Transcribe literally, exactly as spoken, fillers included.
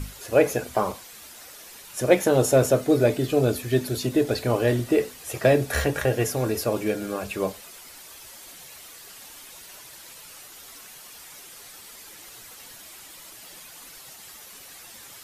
C'est vrai que c'est, enfin, c'est vrai que ça, ça, ça pose la question d'un sujet de société parce qu'en réalité, c'est quand même très très récent l'essor du M M A, tu vois.